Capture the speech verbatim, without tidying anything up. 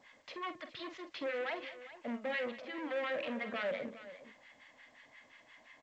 Tonight the pieces to your wife and bury two more in the garden.